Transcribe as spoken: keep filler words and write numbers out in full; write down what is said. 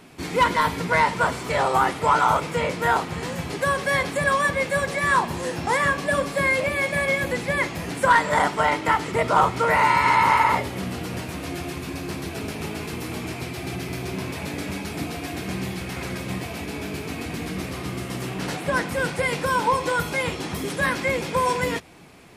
Я на бред постелась, волос дебил. Go back to the one to do jail. I have no say in any of the shit. So I live with that hypocrite. Start to take a hold of me. Start these bullies.